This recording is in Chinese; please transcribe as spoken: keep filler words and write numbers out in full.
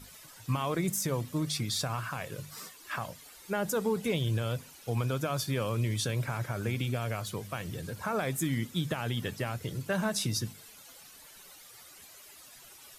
Maurizio Gucci 杀害了。好，那这部电影呢，我们都知道是由女神卡卡 Lady Gaga 所扮演的，她来自于意大利的家庭，但她其实